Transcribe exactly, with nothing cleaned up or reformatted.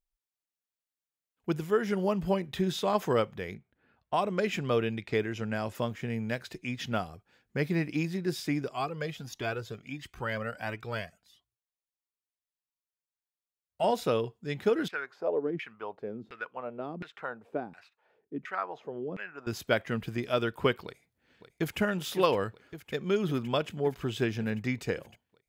With the version one point two software update, automation mode indicators are now functioning next to each knob, making it easy to see the automation status of each parameter at a glance. Also, the encoders have acceleration built in so that when a knob is turned fast, it travels from one end of the spectrum to the other quickly. If turned slower, it moves with much more precision and detail.